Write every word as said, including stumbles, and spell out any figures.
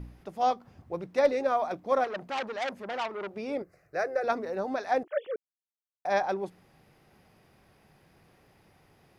اتفاق، وبالتالي هنا الكره لم تعد الان في ملعب الاوروبيين، لان هم الان